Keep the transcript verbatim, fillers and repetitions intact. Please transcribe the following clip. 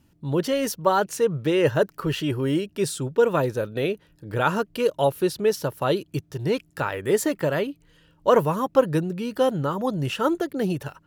मुझे इस बात से बेहद खुशी हुई कि सुपरवाइज़र ने ग्राहक के ऑफ़िस में सफ़ाई इतने कायदे से कराई और वहाँ पर गंदगी का नामो निशान तक नहीं था।